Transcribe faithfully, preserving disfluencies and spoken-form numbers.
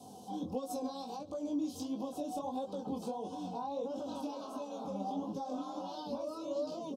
Você não é rapper nem M C, você é só um rapper cuzão. Aí, segue, você entende no caminho, mas sem ninguém.